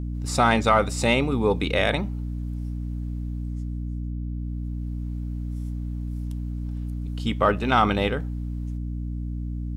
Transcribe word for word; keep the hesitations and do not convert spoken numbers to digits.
The signs are the same. We will be adding. We keep our denominator.